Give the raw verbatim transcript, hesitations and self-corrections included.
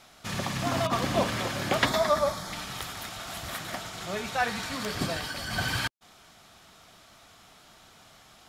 Dovevi stare di più per te.